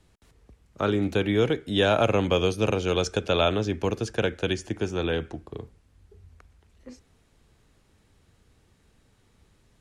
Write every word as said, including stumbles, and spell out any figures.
A l'interior hi ha arrambadors de rajoles catalanes i portes característiques de l'època.